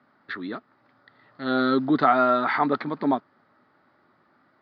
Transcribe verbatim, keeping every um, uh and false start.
شويه. آه قوت حامضه كيما الطوماط.